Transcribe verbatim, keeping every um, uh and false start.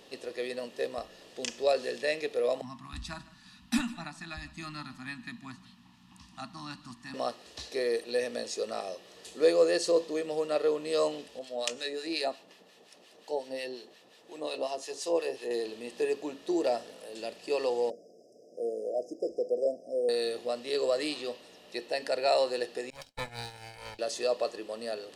Mientras que viene un tema puntual del dengue, pero vamos a aprovechar para hacer las gestiones referentes pues, a todos estos temas que les he mencionado. Luego de eso tuvimos una reunión como al mediodía con el, uno de los asesores del Ministerio de Cultura, el arqueólogo, eh, arquitecto, perdón, eh, Juan Diego Vadillo, que está encargado del expediente de la ciudad patrimonial.